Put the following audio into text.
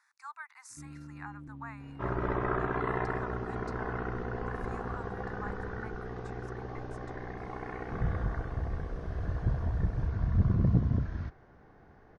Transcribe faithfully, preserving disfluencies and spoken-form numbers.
Gilbert is safely out of the way, and we are going to have a good time with a few other delightful night creatures in Exeter.